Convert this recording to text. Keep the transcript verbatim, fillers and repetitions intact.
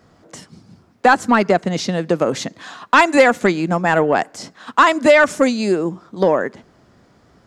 That's my definition of devotion. I'm there for you no matter what. I'm there for you, Lord.